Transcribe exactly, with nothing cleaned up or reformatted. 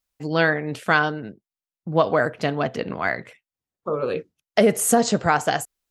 learned from what worked and what didn't work. Totally. It's such a process.